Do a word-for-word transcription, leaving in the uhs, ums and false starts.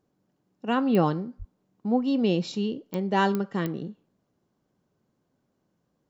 Ramyeon, Mugi Meshi and Dal Makhani.